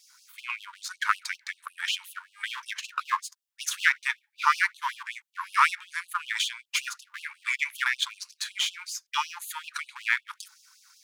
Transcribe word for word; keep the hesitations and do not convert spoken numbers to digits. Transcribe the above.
不要有增加一定的 information from your experience. Please react reliable information just to your leading financial institutions. Are you fully compliant with